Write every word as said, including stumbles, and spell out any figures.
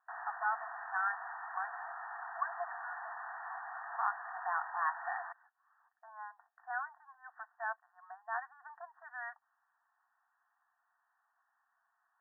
above and beyond working, we're going to move into talking about assets and challenging you for stuff that you may not have even considered